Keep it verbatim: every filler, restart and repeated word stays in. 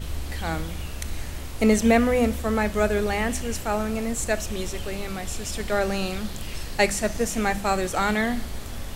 come. In his memory and for my brother Lance, who is following in his steps musically, and my sister Darlene, I accept this in my Father's honor,